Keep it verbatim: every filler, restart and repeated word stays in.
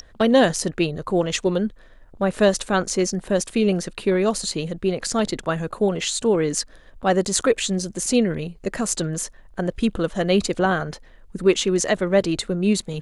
My nurse had been a Cornish woman. My first fancies and first feelings of curiosity had been excited by her Cornish stories, by the descriptions of the scenery, the customs, and the people of her native land, with which she was ever ready to amuse me.